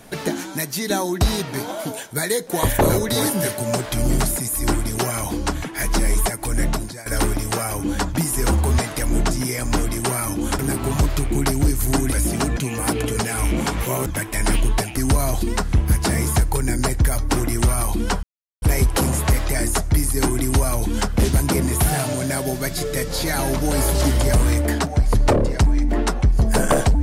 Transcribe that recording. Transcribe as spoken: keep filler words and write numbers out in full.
Najira ulibe vale kwa ulibe kumutunyu sisi uli wao hajaisa kona tunjala uli wao bize ukomenta mutie uli wao na kumutu kuli wivu uli basi utuma up to now wao patana kutampi wao hajaisa kona make up uli wao liking status bize uli wao bebangene samu nabo bachita chao boys kutia weka